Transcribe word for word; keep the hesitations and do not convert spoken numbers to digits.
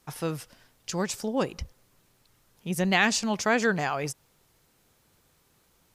off of George Floyd. He's a national treasure now. He's